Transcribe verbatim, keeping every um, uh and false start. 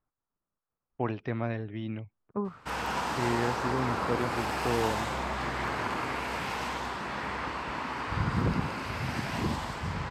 por el tema del vino. Uf, Sí, ha sido una historia un poquito